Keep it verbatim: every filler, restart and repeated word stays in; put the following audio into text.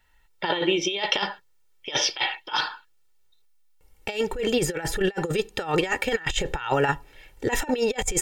paradisiaca ti aspetta. È in quell'isola sul lago Vittoria che nasce Paola. La famiglia si